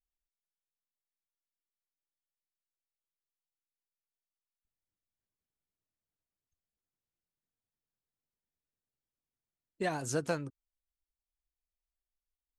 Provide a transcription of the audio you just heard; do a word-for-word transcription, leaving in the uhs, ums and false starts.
Ya zaten